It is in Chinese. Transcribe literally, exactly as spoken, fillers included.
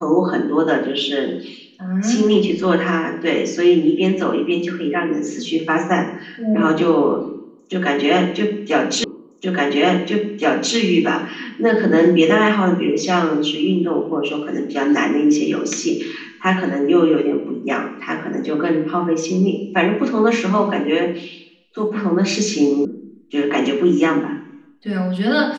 投入很多的就是心力去做它，对，所以你一边走一边就可以让你的思绪发散，嗯、然后就就感觉就比较治，就感觉就比较治愈吧。那可能别的爱好，比如像是运动，或者说可能比较难的一些游戏，它可能又有点不一样，它可能就更耗费心力。反正不同的时候，感觉做不同的事情，就是感觉不一样吧。对，我觉得